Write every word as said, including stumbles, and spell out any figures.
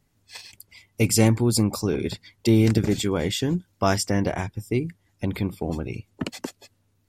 Examples include de-individuation, bystander apathy, and conformity.